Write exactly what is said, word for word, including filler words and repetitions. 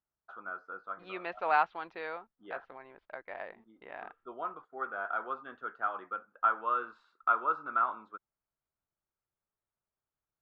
one I was, I was talking you about. You missed the last one too? Yeah. That's the one you missed. Okay. Yeah. The one before that, I wasn't in totality, but I was I was in the mountains with